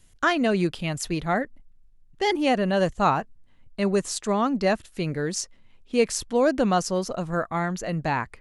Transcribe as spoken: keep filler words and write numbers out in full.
I know you can, sweetheart." Then he had another thought, and with strong, deft fingers, he explored the muscles of her arms and back.